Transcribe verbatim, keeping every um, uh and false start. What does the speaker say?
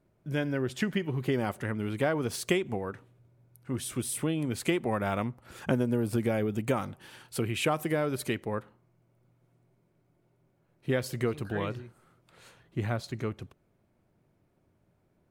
then there was two people who came after him. There was a guy with a skateboard who was swinging the skateboard at him, and then there was the guy with the gun. So he shot the guy with the skateboard. He has to go to blood. He has to go to